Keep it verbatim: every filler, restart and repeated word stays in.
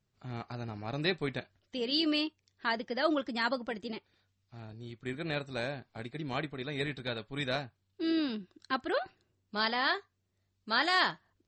அத நான் மறந்தே போயிட்டேன். தெரியுமே, அதுக்குதான் உங்களுக்கு ஞாபகப்படுத்தினேன். நீ இப்படி இருக்கிற நேரத்துல அடிக்கடி மாடிப்படி எல்லாம் ஏறிட்டு இருக்காத, புரியுதா? ம். அப்புறம் மாலா மாலா